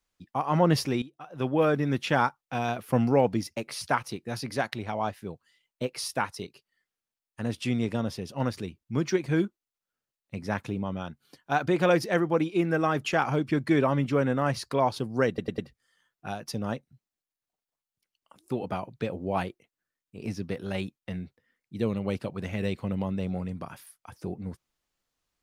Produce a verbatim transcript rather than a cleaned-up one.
I'm honestly, the word in the chat uh, from Rob is ecstatic. That's exactly how I feel. Ecstatic. And as Junior Gunner says, honestly, Mudryk who? Exactly, my man. Uh, big hello to everybody in the live chat. Hope you're good. I'm enjoying a nice glass of red uh, tonight. I thought about a bit of white. It is a bit late and you don't want to wake up with a headache on a Monday morning, but I, I thought North